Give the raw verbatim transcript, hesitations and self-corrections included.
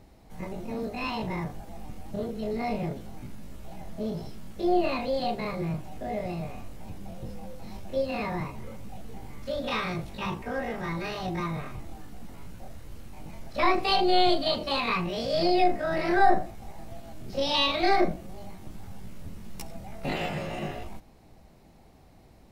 aby som mu zajebal. Húdzim nožom. Ty špina vyjebaná, skurvená. Špinavá. Cigánska kurva najebaná. Čo te nejde teraz? Vidíš ju kurvu? Čiernu?